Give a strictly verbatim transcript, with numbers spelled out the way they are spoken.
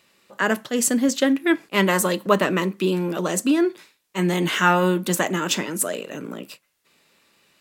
out of place in his gender, and as like what that meant being a lesbian, and then how does that now translate, and like